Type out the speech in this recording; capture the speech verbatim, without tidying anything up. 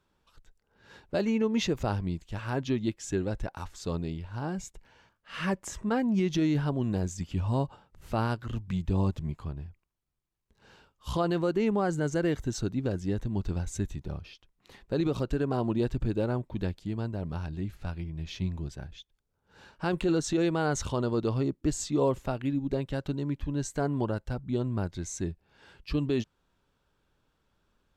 ولی اینو میشه فهمید که هر جا یک ثروت افسانه‌ای هست حتما یه جایی همون نزدیکی ها فقر بیداد میکنه. خانواده ما از نظر اقتصادی وضعیت متوسطی داشت، ولی به خاطر مأموریت پدرم کودکی من در محله فقیرنشین گذشت. همکلاسی‌های من از خانواده‌های بسیار فقیری بودن که حتی نمیتونستن مرتب بیان مدرسه، چون به